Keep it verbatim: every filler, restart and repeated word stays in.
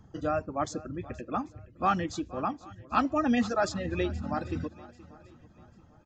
ஜாதக வாட்ஸ்அப் பண்ணி கேட்டுக்கலாம். வா நிகழ்ச்சி போலாம். அன்பான மேஷராசி நேயர்களே, வார்த்தை